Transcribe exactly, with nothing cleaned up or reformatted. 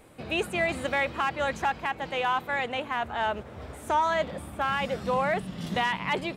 V-Series is a very popular truck cap that they offer, and they have um, solid side doors that, as you